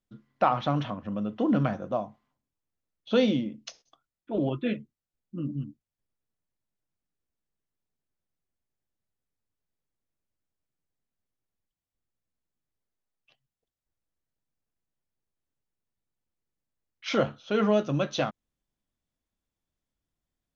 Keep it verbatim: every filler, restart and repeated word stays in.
大商场什么的都能买得到。所以就我对，嗯嗯，是，所以说怎么讲？